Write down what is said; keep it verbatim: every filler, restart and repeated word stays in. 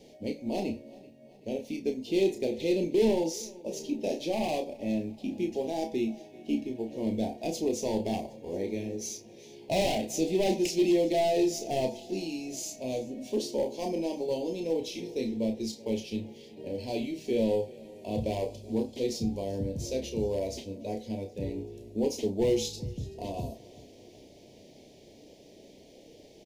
make money. Gotta feed them kids, gotta pay them bills. Let's keep that job and keep people happy, keep people coming back. That's what it's all about, right, guys? Alright, so if you like this video, guys, uh, please, uh, first of all, comment down below. Let me know what you think about this question and how you feel about workplace environment, sexual harassment, that kind of thing. What's the worst uh,